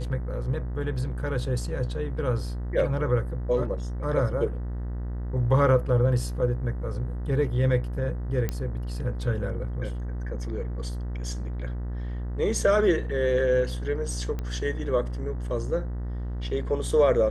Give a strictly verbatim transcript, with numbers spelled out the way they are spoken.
geçmek lazım. Hep böyle bizim kara çay, siyah çayı biraz Yok, kenara bırakıp olmaz. ara ara bu baharatlardan istifade etmek lazım. Gerek yemekte gerekse bitkisel çaylarda. Evet, evet, katılıyorum dostum. Kesinlikle. Neyse abi, e, süremiz çok şey değil, vaktim yok fazla. Şey konusu vardı